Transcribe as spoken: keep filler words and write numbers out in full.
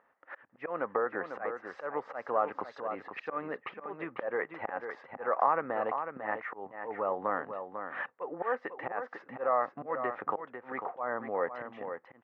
Jonah Berger cites several psychological studies showing that people do better at tasks that are automatic, natural, or well-learned, but worse at tasks that are more difficult and require more attention.